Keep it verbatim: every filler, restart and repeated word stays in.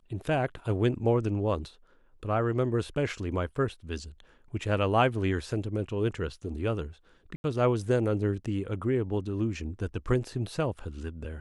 In fact, I went more than once, but I remember especially my first visit, which had a livelier sentimental interest than the others, because I was then under the agreeable delusion that the prince himself had lived there.